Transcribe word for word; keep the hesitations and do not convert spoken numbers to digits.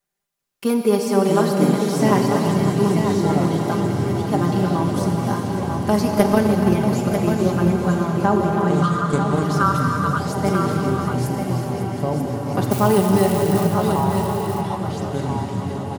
Kenties se oli lasten säästäminen julkisuudelta, ikävän ilmauksilta, tai sitten vanhempien ystävien tuoman mukanaan taudin aiheuttamien saastuttavan steriliteetistä. Vasta paljon myöhemmin on havainnut.